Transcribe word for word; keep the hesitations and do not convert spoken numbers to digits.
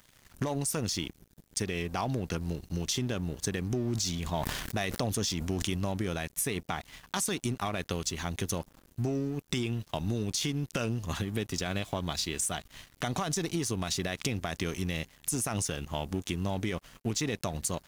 拢算是这个老母的母，母亲的母，这个母字吼，来当作是母亲老庙来祭拜啊，所以因后来都有一项叫做母灯哦，母亲灯哦，要直接安尼翻嘛是会使。同款这个意思嘛是来敬拜着因的至上神吼，母亲老庙有这个动作，